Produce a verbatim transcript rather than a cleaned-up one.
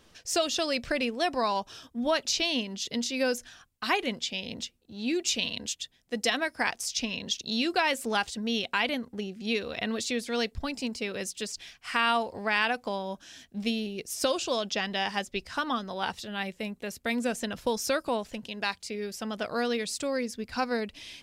socially pretty liberal. What changed? And she goes, I didn't change. You changed. The Democrats changed. You guys left me. I didn't leave you. And what she was really pointing to is just how radical the social agenda has become on the left. And I think this brings us in a full circle, thinking back to some of the earlier stories we covered